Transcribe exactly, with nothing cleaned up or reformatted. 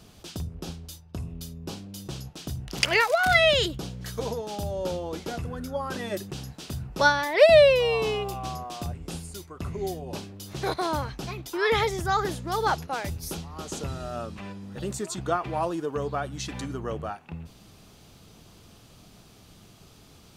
I got Wally! Cool! You got the one you wanted! Wally! Aw, he's super cool. He even has his, all his robot parts. Awesome. I think since you got Wally the robot, you should do the robot.